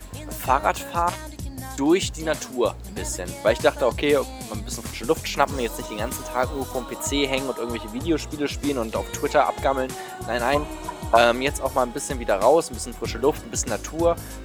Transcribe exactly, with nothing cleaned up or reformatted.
Fahrradfahren durch die Natur ein bisschen. Weil ich dachte, okay, mal ein bisschen frische Luft schnappen, jetzt nicht den ganzen Tag nur vor dem P C hängen und irgendwelche Videospiele spielen und auf Twitter abgammeln. Nein, nein. Ähm, jetzt auch mal ein bisschen wieder raus, ein bisschen frische Luft, ein bisschen Natur.